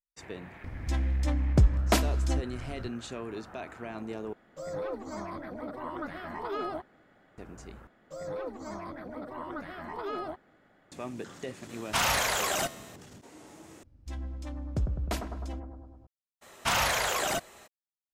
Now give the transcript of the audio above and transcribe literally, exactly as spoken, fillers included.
Spin. Start to turn your head and shoulders back round the other way. seventy. It's fun, but definitely worth it.